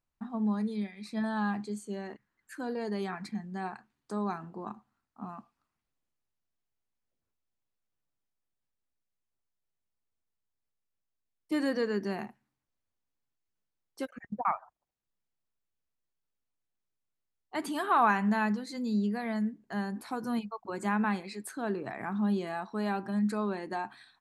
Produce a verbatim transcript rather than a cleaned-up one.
然后模拟人生啊这些策略的养成的都玩过。嗯。对对对对对，就很早，哎，挺好玩的。就是你一个人，嗯、操纵一个国家嘛，也是策略，然后也会要跟周围的